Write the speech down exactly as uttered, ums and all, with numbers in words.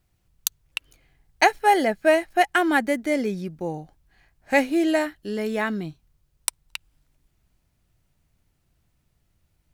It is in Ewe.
Eƒe leƒe ƒe amadede le yibɔ, xexi la le yame.